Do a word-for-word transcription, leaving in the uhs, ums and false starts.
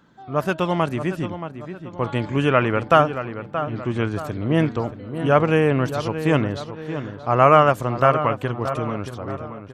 lo hace todo más difícil, porque incluye la libertad, incluye el discernimiento y abre nuestras opciones a la hora de afrontar cualquier cuestión de nuestra vida.